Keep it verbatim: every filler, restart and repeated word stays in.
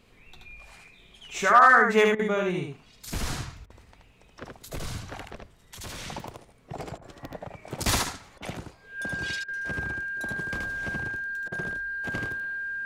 Charge, everybody!